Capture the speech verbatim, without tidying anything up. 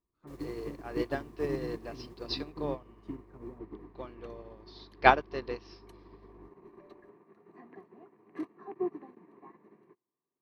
eh, adelante la situación con, con los cárteles.